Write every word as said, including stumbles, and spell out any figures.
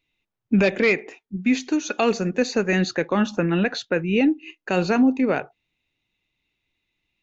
Decret, vistos els antecedents que consten en l'expedient que els ha motivat.